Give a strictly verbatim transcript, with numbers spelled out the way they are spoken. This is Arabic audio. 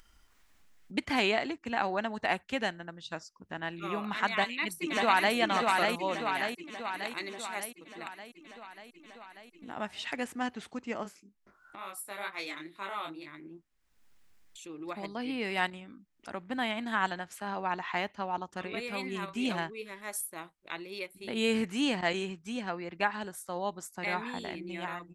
بتهيألك؟ لا، هو انا متأكدة ان انا مش هسكت. انا اليوم ما حد هيمد ايده عليا انا هكسرها له. انا مش هسكت. لا لا، ما فيش حاجة اسمها تسكتي اصلا. اه الصراحة يعني حرام يعني شو الواحد والله يعني ربنا يعينها على نفسها وعلى حياتها وعلى الله طريقتها يعينها ويهديها. ويقويها هسه على اللي هي فيه. يهديها يهديها ويرجعها للصواب الصراحة، لأن آمين يا رب. يعني